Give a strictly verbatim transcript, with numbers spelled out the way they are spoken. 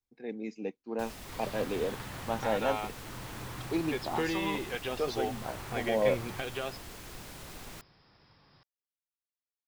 entre mis lecturas para leer más and, adelante. Uh, en mi it's caso, pretty adjustable. Like it can adjust